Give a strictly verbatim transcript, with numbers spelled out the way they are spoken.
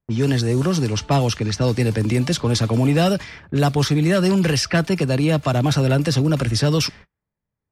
millones de euros de los pagos que el Estado tiene pendientes con esa comunidad, la posibilidad de un rescate que daría para más adelante, según ha precisado su